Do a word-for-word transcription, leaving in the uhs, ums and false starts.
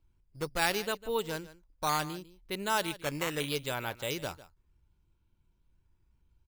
दपैह्‌री दा भोजन पानी ते न्हारी कन्नै लेइयै जाना चाहिदा।